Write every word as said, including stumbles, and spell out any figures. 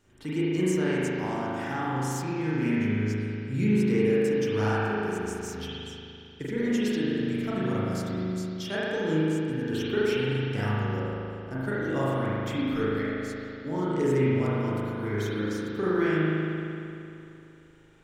to get insights on how senior managers use data to drive their business decisions. If you're interested in becoming one of my students, check the links in the description down below. I'm currently offering two programs. One is a one-month career services program